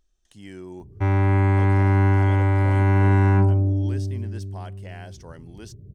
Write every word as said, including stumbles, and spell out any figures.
you. Okay, I'm at a point where I'm listening to this podcast or I'm listening